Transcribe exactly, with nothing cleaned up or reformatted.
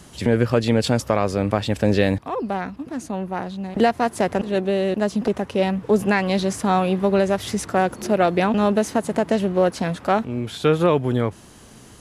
My wychodzimy często razem właśnie w ten dzień. Oba, oba są ważne. Dla faceta, żeby dać im takie uznanie, że są i w ogóle za wszystko, jak co robią. No bez faceta też by było ciężko. Szczerze obu nie